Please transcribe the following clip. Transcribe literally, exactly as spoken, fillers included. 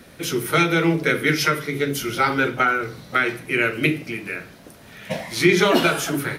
zur Förderung der wirtschaftlichen Zusammenarbeit ihrer Mitglieder. Sie soll dazu verhelfen,